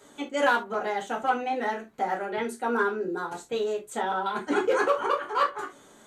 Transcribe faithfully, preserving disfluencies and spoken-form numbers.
Vi rabborer så får vi mörter och dem ska mamma stitsa.